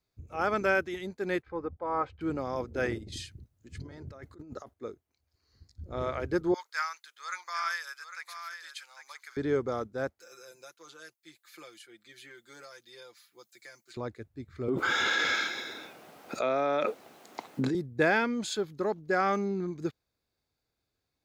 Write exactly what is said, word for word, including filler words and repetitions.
I haven't had the internet for the past two and a half days, which meant I couldn't upload. Uh, I did walk down to Doringbaai, I did take some footage, and I'll make a video about that. And that was at peak flow, so it gives you a good idea of what the camp is like at peak flow. Uh, the dams have dropped down. The